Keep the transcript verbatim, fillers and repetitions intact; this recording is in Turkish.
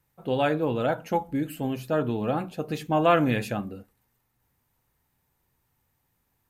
Dolaylı olarak çok büyük sonuçlar doğuran çatışmalar mı yaşandı?